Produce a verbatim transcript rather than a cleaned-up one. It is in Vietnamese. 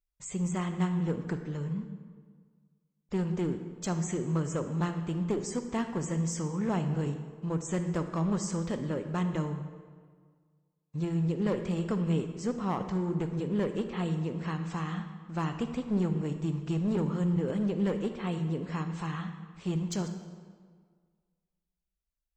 sinh ra năng lượng cực lớn. Tương tự, trong sự mở rộng mang tính tự xúc tác của dân số loài người, một dân tộc có một số thuận lợi ban đầu, như những lợi thế công nghệ giúp họ thu được những lợi ích hay những khám phá, và kích thích nhiều người tìm kiếm nhiều hơn nữa những lợi ích hay những khám phá, khiến cho